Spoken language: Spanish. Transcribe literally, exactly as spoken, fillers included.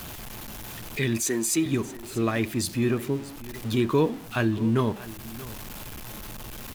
El sencillo Life is Beautiful llegó al No.